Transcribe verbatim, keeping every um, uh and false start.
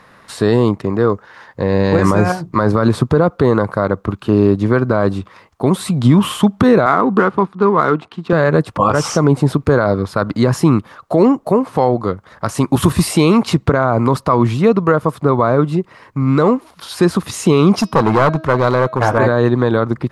Sei, entendeu? É, Pois mas, é. mas vale super a pena, cara, porque de verdade conseguiu superar o Breath of the Wild, que já era, tipo, Nossa. praticamente insuperável, sabe? E assim, com, com folga, assim, o suficiente pra nostalgia do Breath of the Wild não ser suficiente, tá ligado? Pra galera considerar Caraca. ele melhor do que